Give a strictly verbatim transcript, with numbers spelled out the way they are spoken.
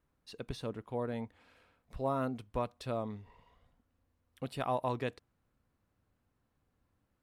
episode recording planned, but um, but yeah, I'll, I'll get